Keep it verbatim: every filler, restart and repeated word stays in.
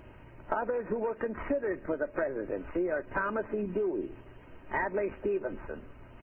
Others who were considered for the presidency are Thomas E. Dewey, Adlai Stevenson,